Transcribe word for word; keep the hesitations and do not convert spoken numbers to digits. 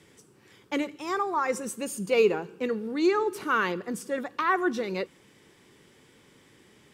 And it analyzes this data in real time instead of averaging it.